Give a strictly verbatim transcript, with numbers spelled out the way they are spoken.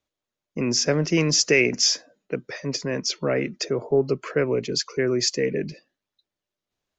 In seventeen states, the petent's right to hold the privilege is clearly stated.